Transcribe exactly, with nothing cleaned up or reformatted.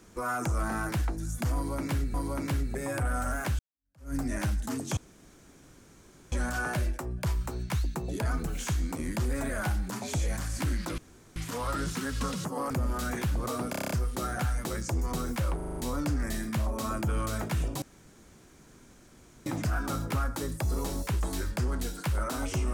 глазах ты снова, снова набираешь, но не отвечай. Я больше не верю несчастью. Твой светофорный просто восьмой, довольный молодой. Не надо плакать в трубку, все будет хорошо.